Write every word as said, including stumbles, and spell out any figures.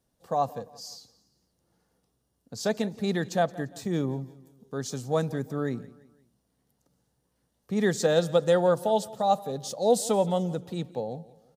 prophets. Second Peter chapter two, verses one through three. Peter says, "But there were false prophets also among the people,